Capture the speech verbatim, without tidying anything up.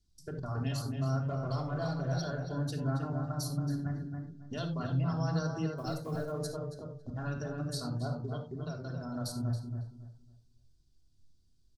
गाने सुनना का बड़ा मजा आता है, हेडफोन से गाना वाना सुनने में यार बढ़िया आवाज आती है, बात वगैरह उसका उसका गाना रहता है, शानदार पूरा फील आता है गाना सुनना सुनना।